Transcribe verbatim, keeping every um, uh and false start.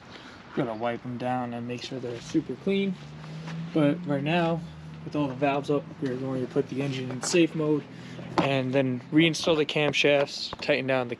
Gotta wipe them down and make sure they're super clean. But right now, with all the valves up, we're going to put the engine in safe mode and then reinstall the camshafts, tighten down the